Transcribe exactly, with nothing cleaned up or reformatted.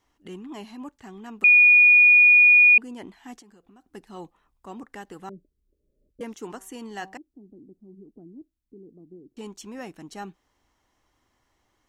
Đến ngày hai mươi mốt tháng năm, ghi nhận hai trường hợp mắc bạch hầu, có một ca tử vong. Tiêm chủng vaccine là cách phòng bệnh bạch hầu hiệu quả nhất, tỷ lệ bảo vệ trên chín mươi bảy phần trăm.